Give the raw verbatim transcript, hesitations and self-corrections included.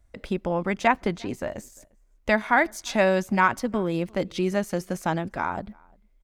people rejected Jesus. Their hearts chose not to believe that Jesus is the Son of God.